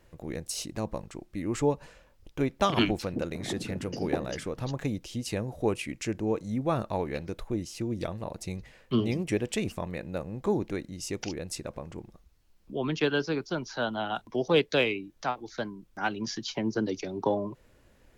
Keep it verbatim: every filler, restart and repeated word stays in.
雇员起到帮助。比如说，对大部分的临时签证雇员来说，他们可以提前获取至多一万澳元的退休养老金。您觉得这方面能够对一些雇员起到帮助吗？我们觉得这个政策呢，不会对大部分拿临时签证的员工